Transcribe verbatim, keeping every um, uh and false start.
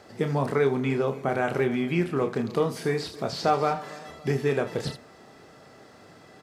hemos reunido para revivir lo que entonces pasaba desde la perspectiva